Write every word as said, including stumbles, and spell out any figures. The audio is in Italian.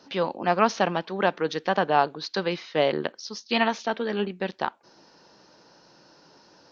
Una grossa armatura progettata da Gustave Eiffel sostiene la Statua della Libertà.